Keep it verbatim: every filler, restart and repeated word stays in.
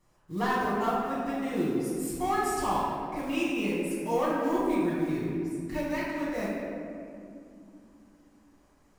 Lather up with the news, sports talk, comedians, or movie reviews. Connect with them.